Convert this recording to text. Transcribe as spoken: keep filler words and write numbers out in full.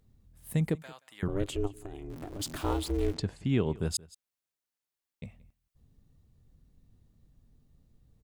Think about the original thing that was causing you to feel this.